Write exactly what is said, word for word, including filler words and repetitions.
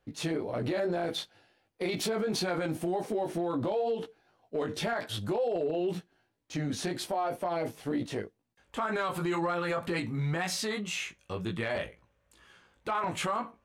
two. Again, that's eight seven seven, four four four, GOLD or text GOLD to six five five three two. Time now for the O'Reilly Update message of the day. Donald Trump